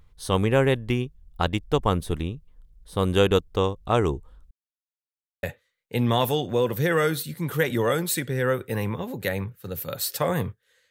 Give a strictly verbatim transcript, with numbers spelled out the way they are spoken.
সমীৰা ৰেড্ডী, আদিত্য পাঞ্চোলী, সঞ্জয় দত্ত আৰু In Marvel World of Heroes, you can create your own superhero in a Marvel game for the first time.